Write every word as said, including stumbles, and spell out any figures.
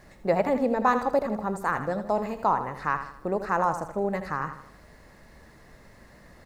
เดี๋ยวให้ทางทีมแม่บ้านเข้าไปทำความสะอาดเบื้องต้นให้ก่อนนะคะคุณลูกค้ารอสักครู่นะคะ